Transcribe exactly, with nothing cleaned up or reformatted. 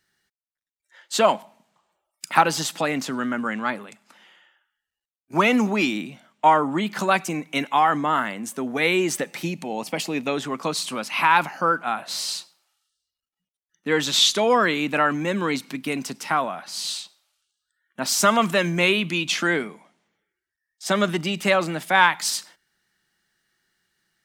So, how does this play into remembering rightly? When we are recollecting in our minds the ways that people, especially those who are closest to us, have hurt us, there's a story that our memories begin to tell us. Now, some of them may be true. Some of the details and the facts